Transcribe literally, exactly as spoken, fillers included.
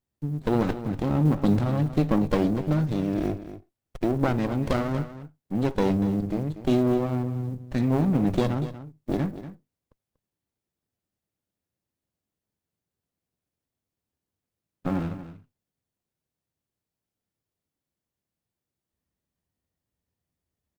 tu là chỉ có một mình thôi, chứ còn tiền lúc đó thì kiểu ba mẹ vẫn cho cũng cho tiền kiểu tiêu uh, ăn uống rồi này kia đó vậy đó. À.